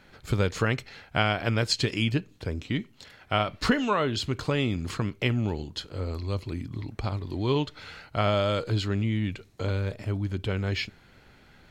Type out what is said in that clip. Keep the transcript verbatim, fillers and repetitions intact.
for that, Frank. Uh, and that's to eat it. Thank you. Uh, Primrose McLean from Emerald, a lovely little part of the world, uh, has renewed uh, with a donation